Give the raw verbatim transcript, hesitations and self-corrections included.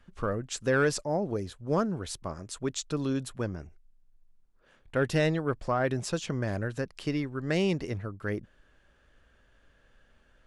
approach, there is always one response which deludes women. D'Artagnan replied in such a manner that Kitty remained in her great